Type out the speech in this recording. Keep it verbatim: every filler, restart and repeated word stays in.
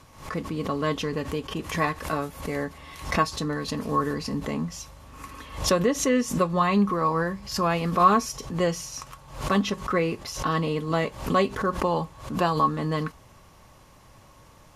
Could be the ledger that they keep track of their customers and orders and things. So this is the wine grower. So I embossed this bunch of grapes on a light, light purple vellum and then